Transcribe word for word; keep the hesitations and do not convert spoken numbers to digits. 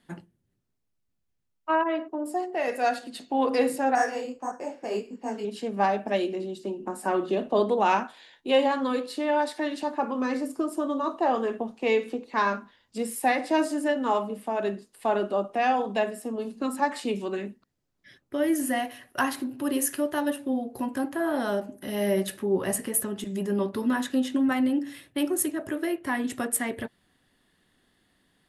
Ai, com certeza. Eu acho que, tipo, esse horário aí tá perfeito. Que a gente vai pra ilha, a gente tem que passar o dia todo lá. E aí, à noite, eu acho que a gente acaba mais descansando no hotel, né? Porque ficar de sete às dezenove fora, de- fora do hotel deve ser muito cansativo, né? Pois é, acho que por isso que eu tava, tipo, com tanta, é, tipo, essa questão de vida noturna, acho que a gente não vai nem, nem conseguir aproveitar. A gente pode sair pra